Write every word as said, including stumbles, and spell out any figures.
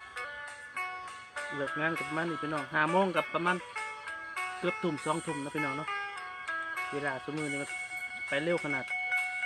เลิกงานกับประมาณนี้พี่น้องห้าโมงกับประมาณเกือบทุ่มสองทุ่มนะพี่น้องเนาะเวลาสมือนี่มันไปเร็วขนาด